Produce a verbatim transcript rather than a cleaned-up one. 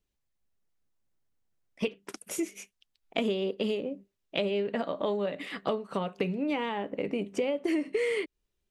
Thế- ê, ê, ê, ông ơi, ông khó tính nha, thế thì chết.